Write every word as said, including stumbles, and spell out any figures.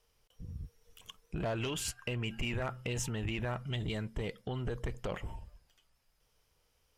La luz emitida es medida mediante un detector.